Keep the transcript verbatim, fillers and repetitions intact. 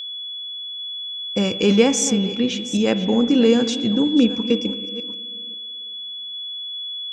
É, ele é simples e é bom de ler antes de dormir, porque tipo,